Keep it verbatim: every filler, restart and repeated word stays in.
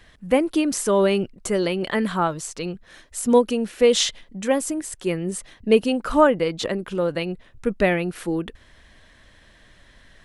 Then came sowing, tilling and harvesting, smoking fish, dressing skins, making cordage and clothing, preparing food.